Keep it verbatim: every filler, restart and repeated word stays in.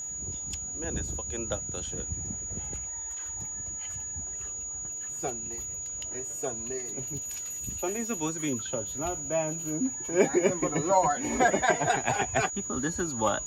Man, this fucking doctor shit. Sunday. It's Sunday. Sunday's supposed to be in church, not dancing. Dancing for the Lord. People, this is what